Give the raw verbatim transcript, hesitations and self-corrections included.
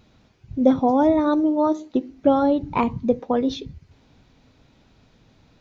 The whole army was deployed at the Polish